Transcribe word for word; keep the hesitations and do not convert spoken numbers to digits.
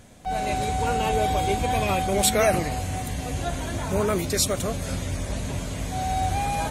নমস্কাৰ, মোৰ নাম হিতেশ পাঠক।